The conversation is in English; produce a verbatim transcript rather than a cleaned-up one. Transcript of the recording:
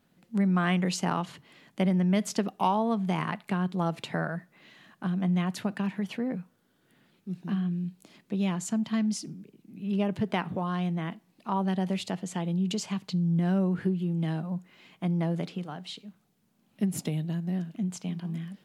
remind herself that in the midst of all of that, God loved her. Um, and that's what got her through. Mm-hmm. Um, but yeah, sometimes you got to put that why and that all that other stuff aside, and you just have to know who you know and know that he loves you. And stand on that. And stand on that.